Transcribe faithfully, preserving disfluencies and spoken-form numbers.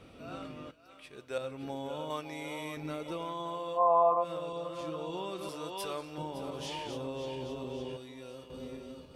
که درمانی ندارد جز تماشای